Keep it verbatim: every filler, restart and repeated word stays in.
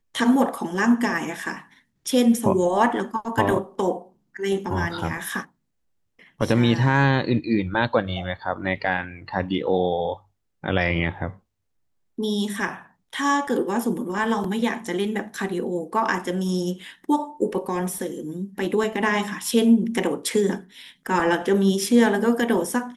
ทั้งหมดของร่างกายอะค่ะเช่นสพอวอตแล้วก็กระโดพอดตบอะไรประมาณอ๋อครับเนี้ยค่ะพอจะใช่มีท่าอื่นๆมากกว่านี้ไหมครับในการคาร์ดิโออะไรอย่างเงี้ยครับมีค่ะถ้าเกิดว่าสมมติว่าเราไม่อยากจะเล่นแบบคาร์ดิโอก็อาจจะมีพวกอุปกรณ์เสริมไปด้วยก็ได้ค่ะเช่นกระโดดเชือกก็เราจะมีเชือกแล้วก็กระโดดสัก